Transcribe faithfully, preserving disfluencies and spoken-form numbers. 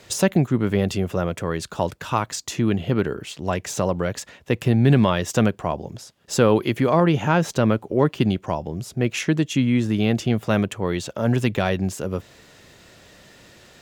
Second group of anti-inflammatories called COX two inhibitors, like Celebrex, that can minimize stomach problems. So if you already have stomach or kidney problems, make sure that you use the anti-inflammatories under the guidance of a